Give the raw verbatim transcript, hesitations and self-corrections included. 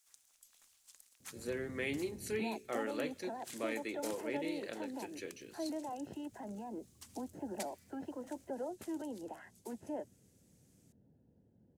The remaining three are elected by the already elected judges. 팔 륜 아이씨 방면 우측으로 도시고속도로 출구입니다. 우측.